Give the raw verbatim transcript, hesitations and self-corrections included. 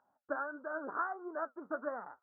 だんだんハイになってきたぜ。